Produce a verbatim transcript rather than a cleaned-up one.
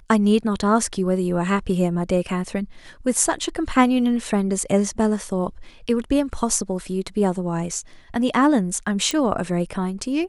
I need not ask you whether you are happy here, my dear Catherine. With such a companion and friend as Isabella Thorpe, it would be impossible for you to be otherwise, and the Allens, I'm sure, are very kind to you?"